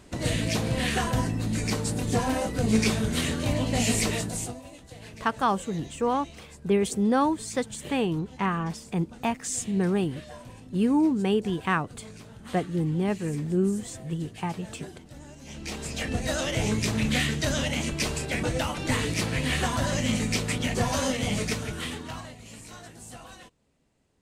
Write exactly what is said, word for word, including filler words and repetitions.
他告诉你说 There's no such thing as an ex-Marine. You may be out, but you never lose the attitude.